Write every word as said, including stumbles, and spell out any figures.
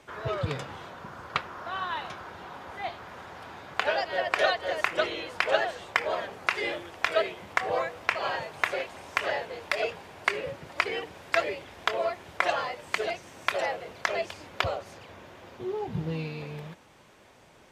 Thank you. Five, six. Touch, touch, touch, touch, please push. One, two, three, four, five, six, seven, eight. Two, two, three, four, five, six, seven. Place close. Lovely.